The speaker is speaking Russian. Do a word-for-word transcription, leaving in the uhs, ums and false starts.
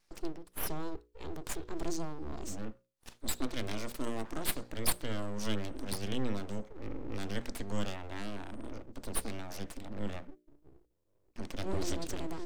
все образовывалось. Mm-hmm. Ну смотри, даже в твоем вопросе, в принципе, уже нет разделения на, двух, на две категории, да, потенциального жителя, более конкретного жителя. Да.